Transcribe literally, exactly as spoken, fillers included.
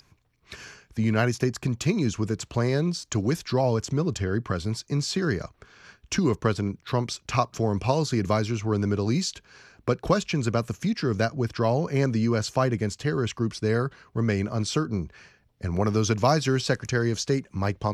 The United States continues with its plans to withdraw its military presence in Syria. Two of President Trump's top foreign policy advisors were in the Middle East, but questions about the future of that withdrawal and the U S fight against terrorist groups there remain uncertain. And one of those advisors, Secretary of State Mike Pompeo,